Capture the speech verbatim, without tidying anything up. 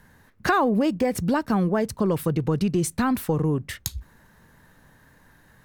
Cow wey get black and white colour for the body dey stand for road.